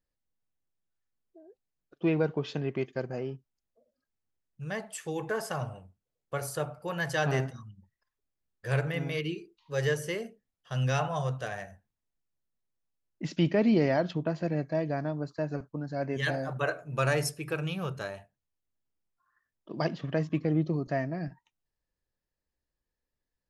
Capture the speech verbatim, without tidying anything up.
तू एक बार question repeat कर भाई। मैं छोटा सा हूं पर सबको नचा देता हाँ। हूँ। घर में हाँ। मेरी वजह से हंगामा होता है। स्पीकर ही है यार, छोटा सा रहता है, गाना बजता है, सबको नचा यार देता है। अब बड़ा, बड़ा स्पीकर नहीं होता है। तो भाई छोटा स्पीकर भी तो होता है ना।